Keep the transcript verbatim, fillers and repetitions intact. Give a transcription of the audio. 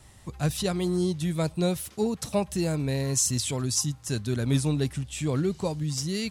à Firminy du vingt-neuf au trente et un mai. C'est sur le site de la Maison de la Culture Le Corbusier